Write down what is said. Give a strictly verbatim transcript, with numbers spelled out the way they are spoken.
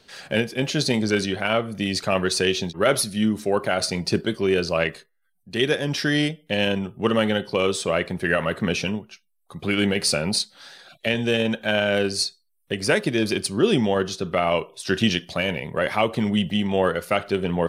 And it's interesting because as you have these conversations, reps view forecasting typically as like data entry and what am I going to close so I can figure out my commission, which completely makes sense. And then as executives, it's really more just about strategic planning, right? How can we be more effective and more